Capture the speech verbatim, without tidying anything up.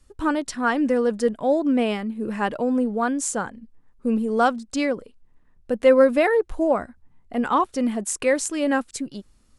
Upon a time there lived an old man who had only one son, whom he loved dearly, but they were very poor and often had scarcely enough to eat.